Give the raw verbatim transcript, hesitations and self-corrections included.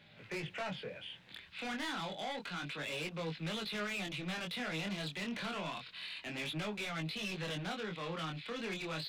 the peace process. For now, all Contra aid, both military and humanitarian, has been cut off, and there's no guarantee that another vote on further U S